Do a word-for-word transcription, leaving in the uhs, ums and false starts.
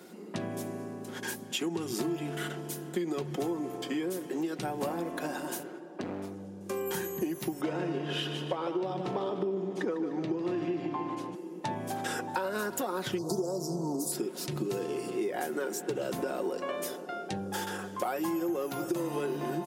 Че мазуришь ты на понт, я не товарка, и пугаешь падла бабу голубой. От вашей грязи мусорской я настрадалась, поела вдоволь